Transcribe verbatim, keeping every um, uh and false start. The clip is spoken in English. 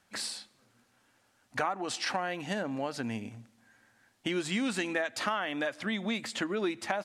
God was trying him, wasn't he? He was using that time, that three weeks, to really test